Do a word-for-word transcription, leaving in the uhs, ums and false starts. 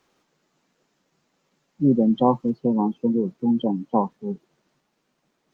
日本昭和天皇宣布终战诏书。